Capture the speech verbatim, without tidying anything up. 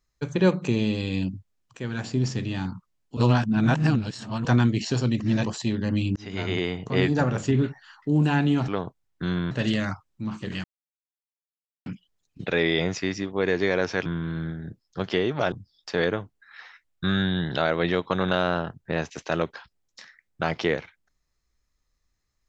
Yo creo que, que Brasil sería una, una- nada, no es tan ambicioso ni ni posible mi Sí, plan. Con ir a eh, Brasil un año lo, mm, estaría más que bien. re bien, sí, sí, podría llegar a ser. Mm, ok, vale, severo. Mm, a ver, voy yo con una. Mira, esta está loca. Nada que ver.